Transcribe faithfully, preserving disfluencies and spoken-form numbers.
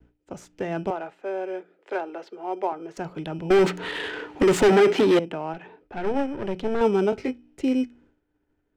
Fast det är bara för föräldrar som har barn med särskilda behov. Och då får man tio dagar per år och det kan man använda till, till